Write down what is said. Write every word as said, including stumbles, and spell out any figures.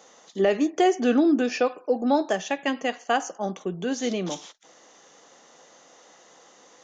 La vitesse de l'onde de choc augmente à chaque interface entre deux éléments.